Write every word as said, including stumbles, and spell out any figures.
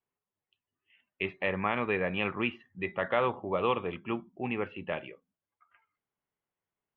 Es hermano de Daniel Ruiz, destacado jugador del club Universitario.